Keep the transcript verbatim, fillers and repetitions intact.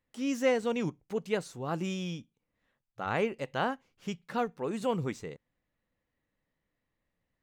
কি যে এজনী উৎপতীয়া ছোৱালী। তাইৰ এটা শিক্ষাৰ প্ৰয়োজন হৈছে।